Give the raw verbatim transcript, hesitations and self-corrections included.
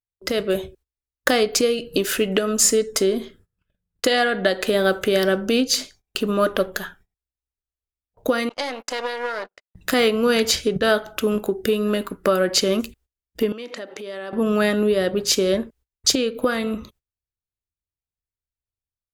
Entebbe ka itye i freedom city tero dakika pyerabic ki motoka. Kwany Entebbe road ka ingwec idok tung kupiny me Kuporoceng pi mita pyerabungwen wi abicel ci ikwany